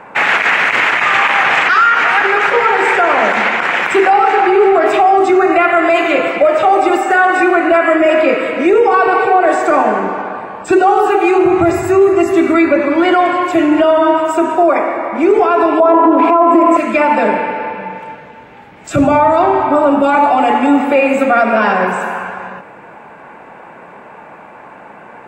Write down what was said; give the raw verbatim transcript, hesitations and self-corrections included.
I am the cornerstone. To those of you who were told you would never make it, or told yourselves you would never make it, you are the cornerstone. To those of you who pursued this degree with little to no support, you are the one who held it together. Tomorrow, we'll embark on a new phase of our lives.